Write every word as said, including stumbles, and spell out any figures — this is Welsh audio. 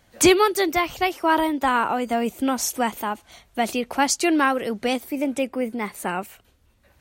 Dim ond yn dechrau chwarae'n dda oedd e wythnos diwethaf, felly'r cwestiwn mawr yw beth fydd yn digwydd nesaf.